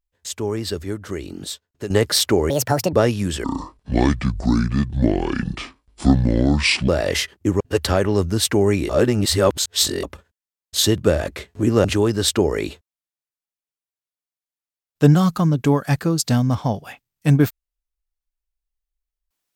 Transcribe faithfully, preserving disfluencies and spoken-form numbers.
Stories of your dreams. The next story is posted by user My Degraded Mind. For more slash the title of the story is Sip. Sit back, we'll enjoy the story. The knock on the door echoes down the hallway, and before